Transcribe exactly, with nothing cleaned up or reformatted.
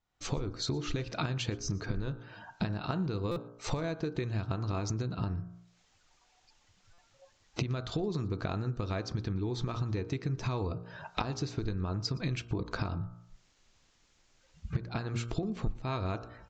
Volk so schlecht einschätzen könne, eine andere feuerte den Heranrasenden an. Die Matrosen begannen bereits mit dem Losmachen der dicken Taue, als es für den Mann zum Endspurt kam. Mit einem Sprung vom Fahrrad